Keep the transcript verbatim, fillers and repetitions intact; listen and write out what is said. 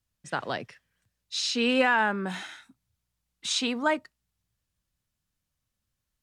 is that like? She, um, she like